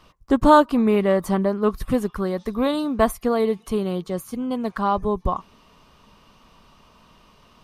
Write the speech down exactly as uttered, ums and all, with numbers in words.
The parking meter attendant looked quizzically at the grinning, bespectacled teenager sitting in the cardboard box.